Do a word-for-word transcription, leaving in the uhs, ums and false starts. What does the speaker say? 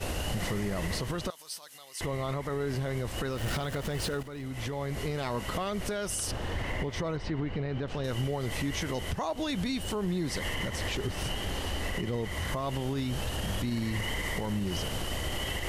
for the album. So first off, let's talk about what's going on. Hope everybody's having a Freilich Hanukkah. Thanks to everybody who joined in our contest. We'll try to see if we can definitely have more in the future. It'll probably be for music. That's the truth. It'll probably be for music.